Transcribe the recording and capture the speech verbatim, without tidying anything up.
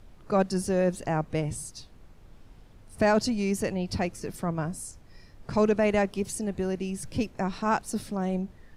God deserves our best. Fail to use it and he takes it from us. Cultivate our gifts and abilities. Keep our hearts aflame.